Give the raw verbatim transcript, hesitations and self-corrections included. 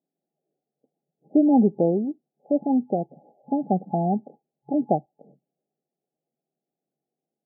Chemin de Paye, soixante-quatre cinq cent trente, Contact.